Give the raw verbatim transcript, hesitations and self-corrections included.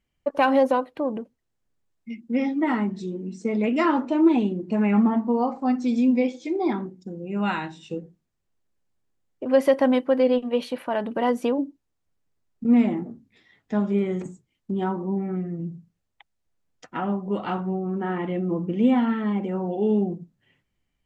O hotel resolve tudo. Verdade, isso é legal também. Também é uma boa fonte de investimento, eu acho. E você também poderia investir fora do Brasil. Né? Talvez em algum, algo, algum na área imobiliária ou